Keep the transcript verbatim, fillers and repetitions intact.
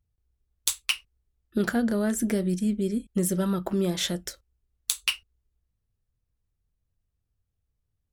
nkaaga wazigabira ibiri niziba makumi ashatu.